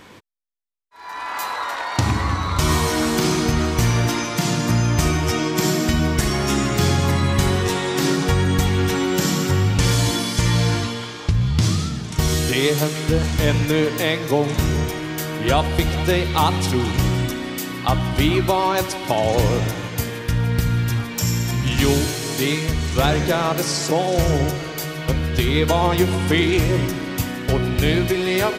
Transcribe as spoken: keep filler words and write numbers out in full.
Det hände ännu en gång. Jag fick dig att tro att vi var ett par. Jo, det verkade så, men det var ju fel. Och nu vill jag